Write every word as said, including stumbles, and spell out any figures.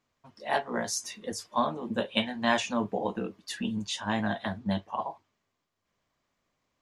Mount Everest is one on the international border between China and Nepal.